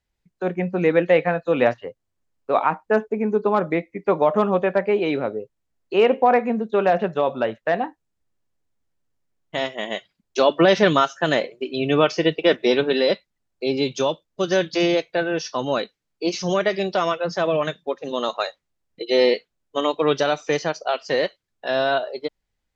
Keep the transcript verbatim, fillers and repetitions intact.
তোর কিন্তু লেভেলটা এখানে চলে আসে। তো আস্তে আস্তে কিন্তু তোমার ব্যক্তিত্ব গঠন হতে থাকে এইভাবে। এরপরে কিন্তু চলে আসে জব লাইফ, তাই না? হ্যাঁ, হ্যাঁ, হ্যাঁ। জব লাইফের মাঝখানে ইউনিভার্সিটি থেকে বের হইলে এই যে জব খোঁজার যে একটা সময়, এই সময়টা কিন্তু আমার কাছে আবার অনেক কঠিন মনে হয়। এই যে মনে করো যারা ফ্রেশার্স আছে,